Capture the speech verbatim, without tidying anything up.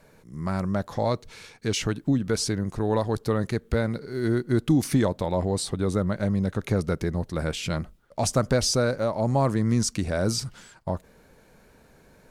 már meghalt, és hogy úgy beszélünk róla, hogy tulajdonképpen ő, ő túl fiatal ahhoz, hogy az Eminek a kezdetén ott lehessen. Aztán persze a Marvin Minskyhez, a